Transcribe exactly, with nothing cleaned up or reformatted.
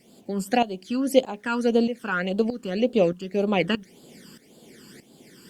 con strade chiuse a causa delle frane dovute alle piogge che ormai da